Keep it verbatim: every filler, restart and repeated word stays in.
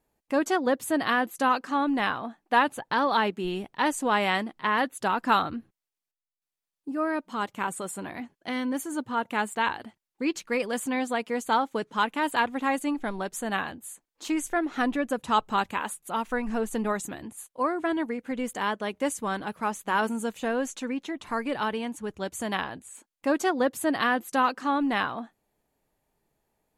Go to libsyn ads dot com now. That's L I B S Y N ads dot com. You're a podcast listener, and this is a podcast ad. Reach great listeners like yourself with podcast advertising from Libsyn Ads. Choose from hundreds of top podcasts offering host endorsements, or run a reproduced ad like this one across thousands of shows to reach your target audience with Libsyn Ads. Go to libsyn ads dot com now.